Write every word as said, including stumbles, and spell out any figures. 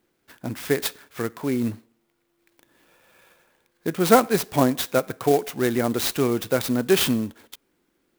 and fit for a queen. It was at this point that the court really understood that in addition